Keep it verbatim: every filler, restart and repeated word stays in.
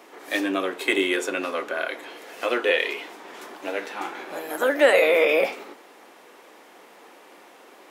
And another kitty is in another bag. Another day. Another time. Another day.